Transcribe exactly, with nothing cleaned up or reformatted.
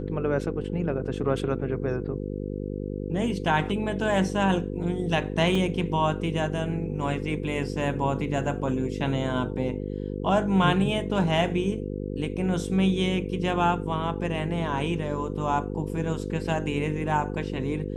मतलब ऐसा कुछ नहीं लगा था शुरुआत शुरुआत में जब गए थे तो? नहीं, स्टार्टिंग में तो ऐसा लगता ही है कि बहुत ही ज़्यादा नॉइजी प्लेस है, बहुत ही ज़्यादा पोल्यूशन है यहाँ पे, और मानिए तो है भी, लेकिन उसमें ये है कि जब आप वहाँ पे रहने आ ही रहे हो तो आपको फिर उसके साथ धीरे धीरे आपका शरीर